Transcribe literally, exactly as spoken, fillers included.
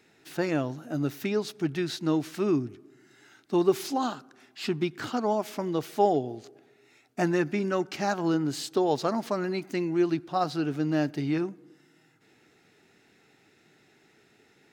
fail, and the fields produce no food, though the flock should be cut off from the fold, and there be no cattle in the stalls. I don't find anything really positive in that, do you?